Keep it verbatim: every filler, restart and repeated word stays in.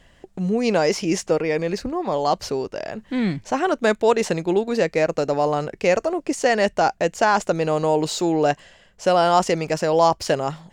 muinaishistoriaan, eli sun oman lapsuuteen. Mm. Sähän oot meidän podissa niin kuin lukuisia kertoja tavallaan kertonutkin sen, että, että säästäminen on ollut sulle sellainen asia, minkä se jo lapsena